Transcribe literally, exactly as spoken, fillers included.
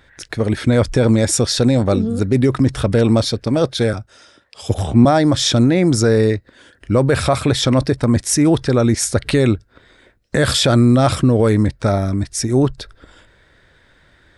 כבר לפני יותר מעשר שנים, אבל זה בדיוק מתחבר למה שאת אומרת, שהחוכמה עם השנים זה לא בהכרח לשנות את המציאות, אלא להסתכל איך שאנחנו רואים את המציאות.